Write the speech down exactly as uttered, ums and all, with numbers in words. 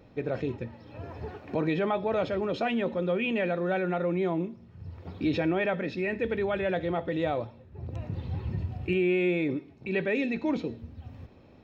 que trajiste. Porque yo me acuerdo hace algunos años cuando vine a la rural a una reunión y ella no era presidente, pero igual era la que más peleaba. Y, y le pedí el discurso.